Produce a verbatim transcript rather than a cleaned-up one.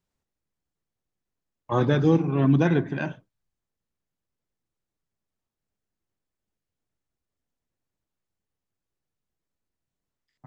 اه، ده دور مدرب في الاخر.